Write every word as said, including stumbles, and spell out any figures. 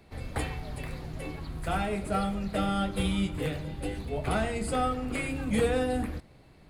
再长大一点，我爱上音乐。